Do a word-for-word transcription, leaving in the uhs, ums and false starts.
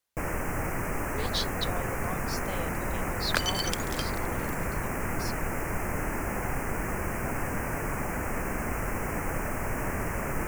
Rich enjoyed a long stay at famous strawberries growing clearings.